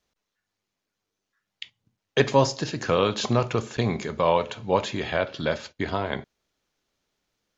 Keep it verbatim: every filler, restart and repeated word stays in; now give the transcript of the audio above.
It was difficult not to think about what he had left behind.